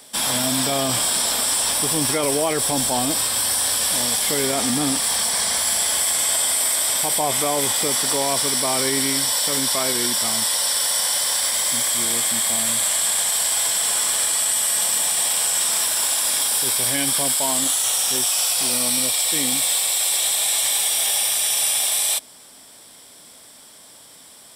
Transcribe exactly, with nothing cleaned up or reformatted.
And uh, this one's got a water pump on it. I'll show you that in a minute. Pop-off valve is set to go off at about eighty, seventy-five, eighty pounds. Seems to be working fine. There's a hand pump on it in case you don't have enough steam.